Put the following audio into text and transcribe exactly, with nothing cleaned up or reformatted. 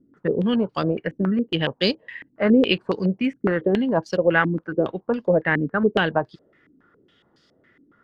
तो उन्होंने कौमी असम्बली के हल्के एन ए एक सौ उनतीस के रिटर्निंग अफसर गुलाम मुर्तज़ा उप्पल को हटाने का मुतालबा किया।